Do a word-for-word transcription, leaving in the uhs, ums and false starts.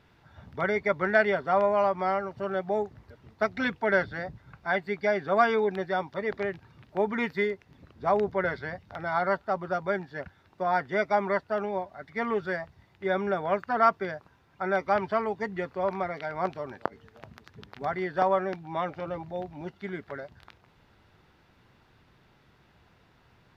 ભરી કે ભંડારીયા જવાવાળા માણસોને બહુ તકલીફ પડે છે. અહીંથી ક્યાંય જવાય એવું નથી. આમ ફરી ફરી કોબડીથી જવું પડે છે અને આ રસ્તા બધા બંધ છે. તો આ જે કામ રસ્તાનું અટકેલું છે એ અમને વળતર આપે અને કામ ચાલુ કરી દે તો અમારે કાંઈ વાંધો નથી. વાડીએ જવાની માણસોને બહુ મુશ્કેલી પડે.